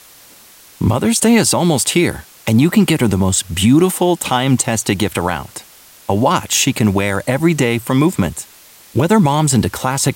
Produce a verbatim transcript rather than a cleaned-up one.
Mother's Day is almost here, and you can get her the most beautiful time-tested gift around. A watch she can wear every day for movement. Whether mom's into classic